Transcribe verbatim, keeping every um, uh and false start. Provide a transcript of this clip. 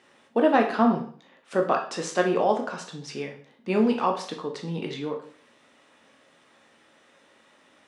What have I come for but to study all the customs here? The only obstacle to me is your